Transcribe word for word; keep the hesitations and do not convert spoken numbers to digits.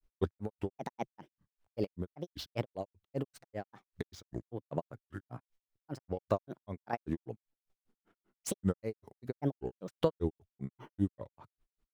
Että, että eli viisi ehdolla edustajaa puuttavaa kyllä. Kansanvalta on julma. Siinä ei oikein toteudu hyvä